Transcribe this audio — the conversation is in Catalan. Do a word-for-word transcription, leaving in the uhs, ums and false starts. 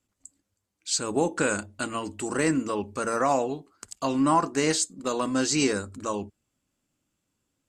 S'aboca en el torrent del Pererol al nord-est de la masia del